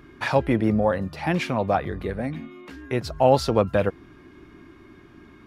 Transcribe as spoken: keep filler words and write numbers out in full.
help you be more intentional about your giving, it's also a better